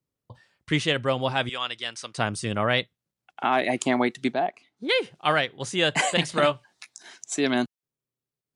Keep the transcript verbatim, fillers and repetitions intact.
Appreciate it, bro. And we'll have you on again sometime soon. All right. I, I can't wait to be back. Yay. All right. We'll see you. Thanks, bro. See you, man.